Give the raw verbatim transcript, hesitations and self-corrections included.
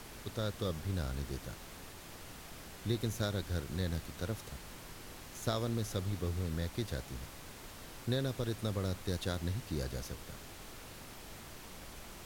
ہوتا تو اب بھی نہ آنے دیتا، لیکن سارا گھر نینا کی طرف تھا۔ ساون میں سبھی بہویں میکے جاتی ہیں، نینا پر اتنا بڑا اتیاچار نہیں کیا جا سکتا۔